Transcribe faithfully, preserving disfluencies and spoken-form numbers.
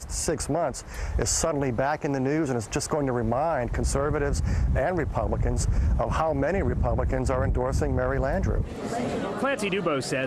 six months is suddenly back in the news, and it's just going to remind conservatives and Republicans of how many Republicans are endorsing Mary Landrieu. Clancy Dubose says